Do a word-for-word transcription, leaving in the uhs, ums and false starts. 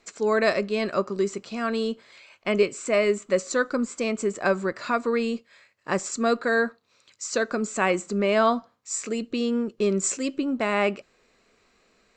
Florida again, Okaloosa County, and it says the circumstances of recovery: a smoker, circumcised male, sleeping in sleeping bag